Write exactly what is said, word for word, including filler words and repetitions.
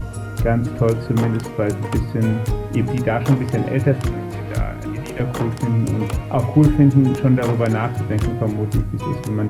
Ganz toll zumindest, weil sie ein bisschen, die da schon ein bisschen älter sind, die da die Lieder cool finden und auch cool finden, schon darüber nachzudenken, vermutlich, wie es ist, wenn man